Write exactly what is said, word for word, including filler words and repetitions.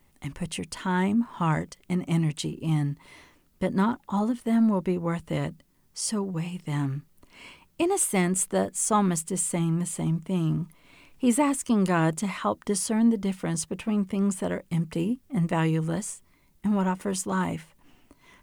and put your time, heart, and energy in, but not all of them will be worth it, so weigh them. In a sense, the psalmist is saying the same thing. He's asking God to help discern the difference between things that are empty and valueless and what offers life.